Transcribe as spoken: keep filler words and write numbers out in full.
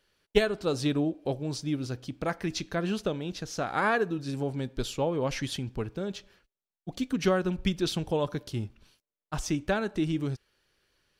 Quero trazer alguns livros aqui para criticar justamente essa área do desenvolvimento pessoal. Eu acho isso importante. O que, que o Jordan Peterson coloca aqui? Aceitar é terrível.